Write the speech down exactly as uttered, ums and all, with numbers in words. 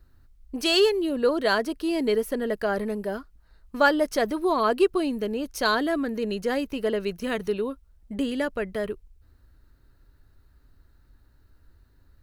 జెఎన్యులో రాజకీయ నిరసనల కారణంగా వాళ్ళ చదువు ఆగిపోయిందని చాలా మంది నిజాయితీగల విద్యార్థులు డీలా పడ్డారు.